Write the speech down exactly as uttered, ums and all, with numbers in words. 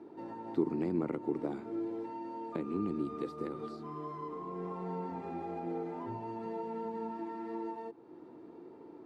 Tornem a recordar en una nit d'estels.